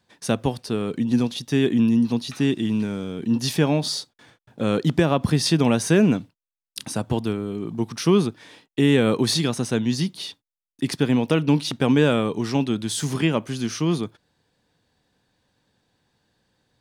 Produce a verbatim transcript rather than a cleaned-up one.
ça apporte euh, une identité, une, une identité et une, euh, une différence euh, hyper appréciée dans la scène. Ça apporte euh, beaucoup de choses. Et euh, aussi grâce à sa musique expérimentale, donc qui permet euh, aux gens de, de s'ouvrir à plus de choses.